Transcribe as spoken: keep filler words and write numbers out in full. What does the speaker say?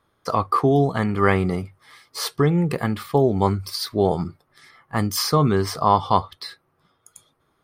are cool and rainy, spring and fall months warm, and summers are hot.